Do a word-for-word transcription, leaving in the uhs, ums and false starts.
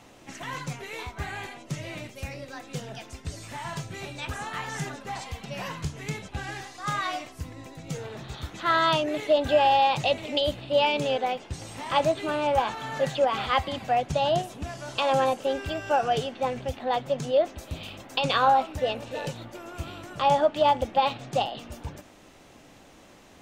Happy birthday. I'm very lucky to get to be in it. And next I just want to wish you a very bye. Hi, Miss Andrea. It's me, Sierra Nudak. I just wanted to wish you a happy birthday, and I want to thank you for what you've done for Collective Youth and all us dancers. I hope you have the best day.